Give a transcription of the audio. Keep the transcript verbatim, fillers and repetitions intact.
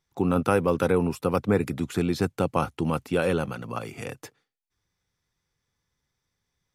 kunnan taivalta reunustavat merkitykselliset tapahtumat ja elämänvaiheet.